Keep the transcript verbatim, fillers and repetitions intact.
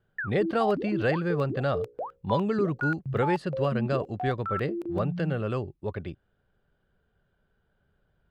Netravati railway వంతెన మంగళూరుకు ప్రవేశద్వారంగా ఉపయోగపడే వంతెనలలో ఒకటి.